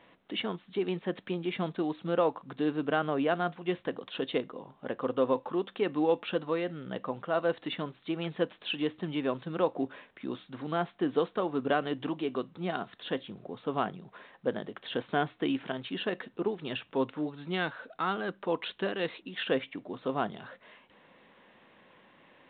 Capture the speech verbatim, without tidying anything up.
tysiąc dziewięćset pięćdziesiąty ósmy rok, gdy wybrano Jana dwudziestego trzeciego. Rekordowo krótkie było przedwojenne konklawę w tysiąc dziewięćset trzydziestym dziewiątym roku. Pius dwunasty został wybrany drugiego dnia w trzecim głosowaniu. Benedykt szesnasty i Franciszek również po dwóch dniach, ale po czterech i sześciu głosowaniach.